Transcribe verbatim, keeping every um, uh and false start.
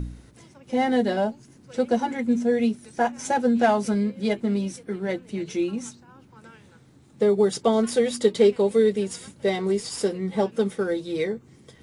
Canada took one hundred thirty-seven thousand Vietnamese refugees. There were sponsors to take over these families and help them for a year.